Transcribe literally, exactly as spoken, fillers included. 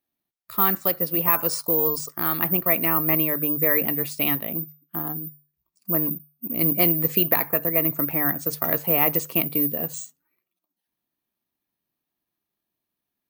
conflict as we have with schools, um, I think right now many are being very understanding um, when in, in the feedback that they're getting from parents as far as, hey, I just can't do this.